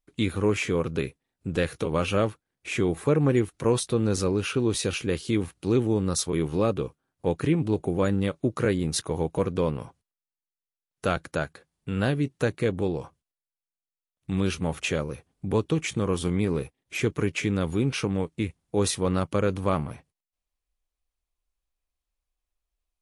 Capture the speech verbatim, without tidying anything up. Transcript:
і гроші Орди. Дехто вважав, що у фермерів просто не залишилося шляхів впливу на свою владу, окрім блокування українського кордону. Так-так, навіть таке було. Ми ж мовчали, бо точно розуміли, що причина в іншому і ось вона перед вами.